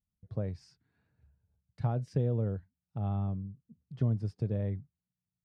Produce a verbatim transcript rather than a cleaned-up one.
place. Todd Saylor um, joins us today.